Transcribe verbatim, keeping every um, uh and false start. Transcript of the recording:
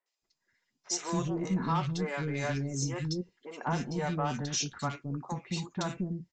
Sie wurden in Hardware realisiert, in adiabatischen Quantencomputern,